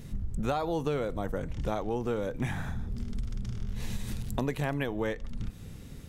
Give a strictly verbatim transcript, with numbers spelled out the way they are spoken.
That will do it, my friend. That will do it. On the cabinet, wait.